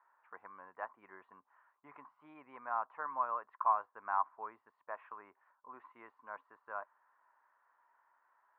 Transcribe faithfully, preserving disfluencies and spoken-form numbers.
for him and the Death Eaters, and you can see the amount of turmoil it's caused the Malfoys, especially Lucius, Narcissa.